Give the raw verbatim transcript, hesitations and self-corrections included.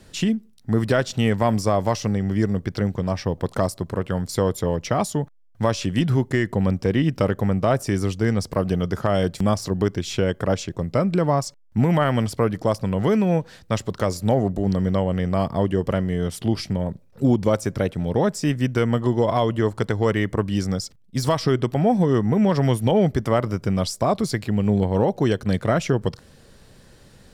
Ми вдячні вам за вашу неймовірну підтримку нашого подкасту протягом всього цього часу. Ваші відгуки, коментарі та рекомендації завжди насправді надихають нас робити ще кращий контент для вас. Ми маємо насправді класну новину. Наш подкаст знову був номінований на аудіопремію «Слушно» у двадцять третьому році від Megogo Audio в категорії про бізнес. І з вашою допомогою ми можемо знову підтвердити наш статус, як і минулого року, як найкращого подкасту.